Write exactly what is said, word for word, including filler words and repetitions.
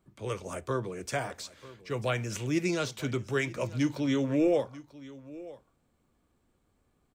political hyperbole attacks. Joe Biden is leading us to the brink of nuclear war.